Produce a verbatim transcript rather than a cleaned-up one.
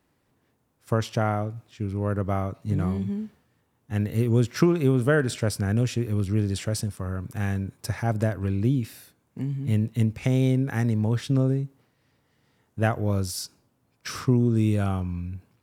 first child. She was worried about, you know, mm-hmm. and it was truly, it was very distressing. I know she, it was really distressing for her. And to have that relief mm-hmm. in, in pain and emotionally, that was truly, um,